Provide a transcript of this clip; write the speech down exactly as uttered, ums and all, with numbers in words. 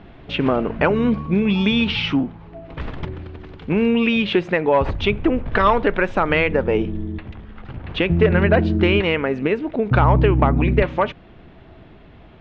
Mano, é um, um lixo. Um lixo esse negócio. Tinha que ter um counter pra essa merda, velho. Tinha que ter, na verdade tem, né? Mas mesmo com counter, o bagulho ainda é forte.